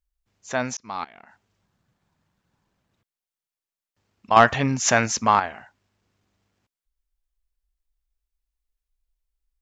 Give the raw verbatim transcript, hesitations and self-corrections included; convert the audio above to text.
Sensmeyer. Martin Sensmeyer.